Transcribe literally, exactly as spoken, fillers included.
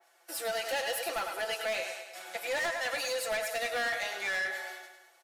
This is really good. This came out really great. If you have never used rice vinegar in your